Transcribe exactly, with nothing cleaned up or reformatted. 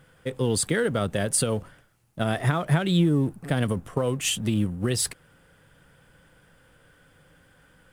a little scared about that. So uh, how, how do you kind of approach the risk